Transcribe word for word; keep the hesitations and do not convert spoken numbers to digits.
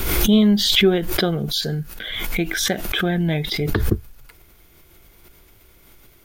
Ian Stewart Donaldson, except where noted.